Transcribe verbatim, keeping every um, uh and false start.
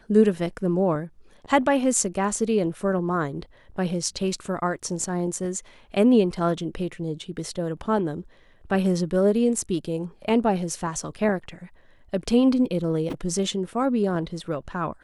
Ludovic the Moor had, by his sagacity and fertile mind, by his taste for arts and sciences, and the intelligent patronage he bestowed upon them, by his ability in speaking, and by his facile character, obtained in Italy a position far beyond his real power.